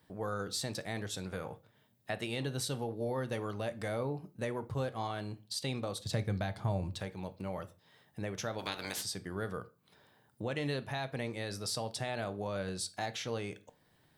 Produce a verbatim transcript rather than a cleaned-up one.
were sent to Andersonville. At the end of the Civil War, they were let go. They were put on steamboats to take them back home, take them up north, and they would travel by the Mississippi River. What ended up happening is the Sultana was actually